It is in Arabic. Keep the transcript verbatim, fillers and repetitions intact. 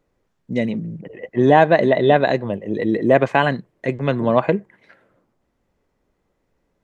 يعني اللعبة اللعبة أجمل، اللعبة فعلا أجمل بمراحل.